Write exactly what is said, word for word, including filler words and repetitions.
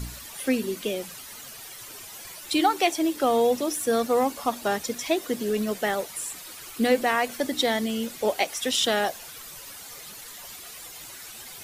freely give. Do not get any gold or silver or copper to take with you in your belts, no bag for the journey or extra shirt